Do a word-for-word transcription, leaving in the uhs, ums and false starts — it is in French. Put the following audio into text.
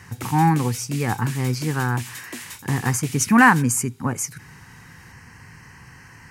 apprendre aussi à, à réagir à, à, à ces questions-là. Mais c'est, ouais, c'est tout.